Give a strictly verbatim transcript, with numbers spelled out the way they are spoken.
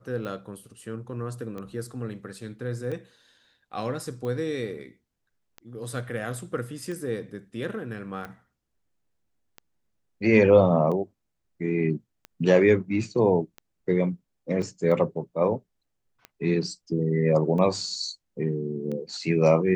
de la construcción con nuevas tecnologías como la impresión tres D, ahora se puede, o sea, crear superficies de, de tierra en el mar. Sí, era algo que ya había visto, que habían este, reportado este, algunas eh, ciudades